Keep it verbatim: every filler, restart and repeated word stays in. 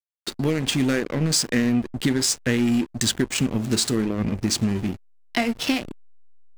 why don't you lay it on us and give us a description of the storyline of this movie? Okay.